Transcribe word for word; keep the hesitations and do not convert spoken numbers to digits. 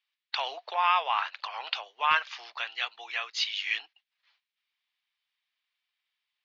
土瓜灣港島灣附近有冇幼稚園？